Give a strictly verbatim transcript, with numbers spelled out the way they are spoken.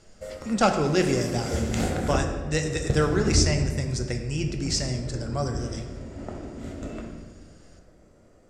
You can talk to Olivia about it, but they, they're really saying the things that they need to be saying to their mother that they